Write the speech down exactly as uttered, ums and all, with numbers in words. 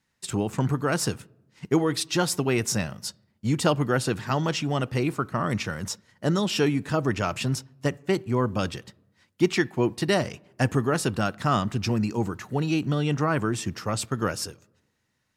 tool from Progressive. It works just the way it sounds. You tell Progressive how much you want to pay for car insurance, and they'll show you coverage options that fit your budget. Get your quote today at Progressive dot com to join the over twenty-eight million drivers who trust Progressive.